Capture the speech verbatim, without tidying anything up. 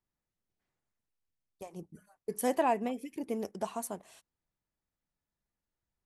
يعني بتسيطر على دماغي فكره ان ده حصل.